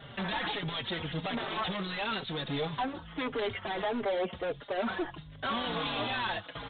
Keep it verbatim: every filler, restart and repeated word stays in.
Backstreet Boy tickets, if I can be totally honest with you. I'm super excited. I'm very sick, though. Oh, what do you got?